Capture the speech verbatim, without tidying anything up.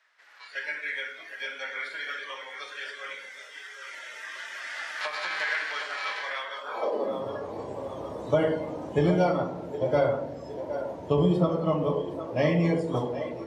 Secondary health అదేవిధంగా tertiary హెల్త్లో focus చేసుకొని first second పొజిషన్లో రావడం. బట్ తెలంగాణ ఒక తొమ్మిది సంవత్సరంలో నైన్ ఇయర్స్లో